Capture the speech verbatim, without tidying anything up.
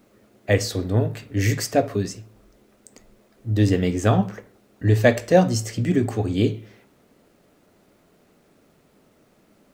Elles sont donc juxtaposées. Deuxième exemple, le facteur distribue le courrier